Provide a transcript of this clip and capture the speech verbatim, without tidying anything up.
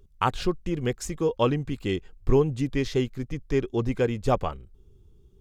আটষট্টির Mexico অলিম্পিকে bronze জিতে সেই কৃতিত্বের অধিকারী জাপান